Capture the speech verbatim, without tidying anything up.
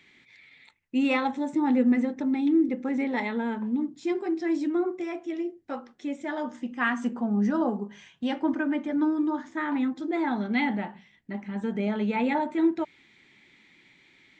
E ela falou assim: olha, mas eu também, depois ela, ela não tinha condições de manter aquele, porque se ela ficasse com o jogo, ia comprometer no, no orçamento dela, né, da, da casa dela. E aí ela tentou